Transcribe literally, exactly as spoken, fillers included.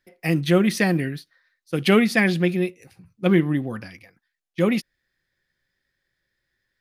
and Jody Sanders. So Jody Sanders is making it. Let me reword that again. Jody